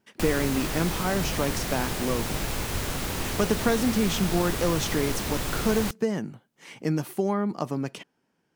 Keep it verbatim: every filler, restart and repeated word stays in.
bearing the Empire Strikes Back logo. But the presentation board illustrates what could have been in the form of a mechanical